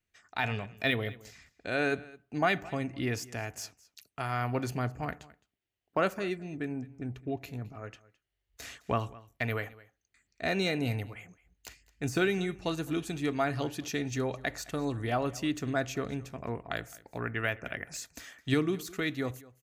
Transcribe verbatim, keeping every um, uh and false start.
I don't know. Anyway, uh, my point is that, uh, what is my point? What have I even been, been talking about? Well, anyway. Any, any, anyway. Inserting new positive loops into your mind helps you change your external reality to match your internal... Oh, I've already read that, I guess. Your loops create your